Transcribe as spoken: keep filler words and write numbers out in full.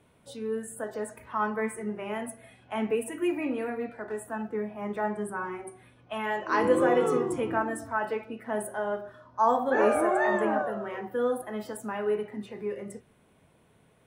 shoes such as Converse and Vans and basically renew and repurpose them through hand-drawn designs. And I decided to take on this project because of all of the waste that's ending up in landfills, and it's just my way to contribute into